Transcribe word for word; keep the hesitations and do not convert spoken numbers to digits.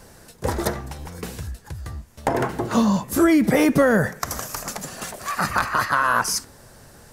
Oh, free paper!